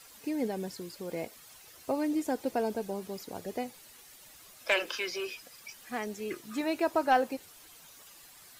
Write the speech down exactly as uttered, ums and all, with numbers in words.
ਕਿਵੇਂ ਦਾ ਮਹਿਸੂਸ ਹੋ ਰਿਹਾ ਹੈ? ਪਵਨ ਜੀ, ਸਭ ਤੋਂ ਪਹਿਲਾਂ ਤਾਂ ਬਹੁਤ ਬਹੁਤ ਸਵਾਗਤ ਹੈ। ਥੈਂਕ ਯੂ ਜੀ। ਹਾਂਜੀ, ਜਿਵੇਂ ਕਿ ਆਪਾਂ ਗੱਲ ਕੀਤੀ